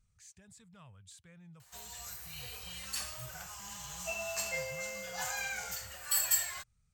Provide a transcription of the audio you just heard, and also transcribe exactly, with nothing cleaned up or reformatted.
Extensive knowledge spanning the full spectrum of planning, investing, lending, and